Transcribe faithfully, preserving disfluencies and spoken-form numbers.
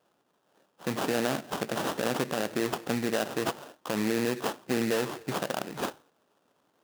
Funciona sota sistemes operatius com diversos com Linux, Windows i Solaris.